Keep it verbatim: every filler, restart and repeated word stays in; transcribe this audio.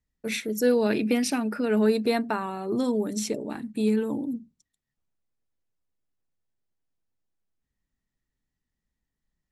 是，所以我一边上课，然后一边把论文写完，毕业论文。